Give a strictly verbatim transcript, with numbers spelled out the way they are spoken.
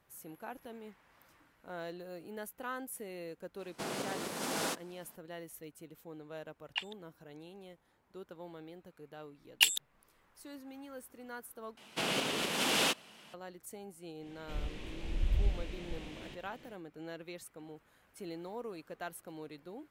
с сим-картами. Иностранцы, которые приезжали, они оставляли свои телефоны в аэропорту на хранение до того момента, когда уедут. Все изменилось с две тысячи тринадцатого года. Дала лицензии на двум мобильным операторам, это норвежскому Теленору и катарскому Риду.